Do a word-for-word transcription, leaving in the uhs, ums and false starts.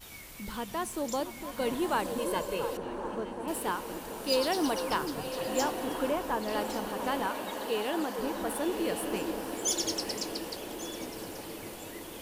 भातासोबत कढी वाढली जाते व सहसा केरळ मट्टा या उकड्या तांदळाच्या भाताला केरळमध्ये पसंती असते.